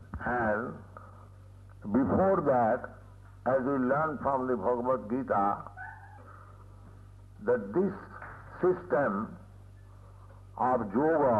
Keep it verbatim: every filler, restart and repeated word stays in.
And before that, as we learn from the Bhagavad Gita, that this system of yoga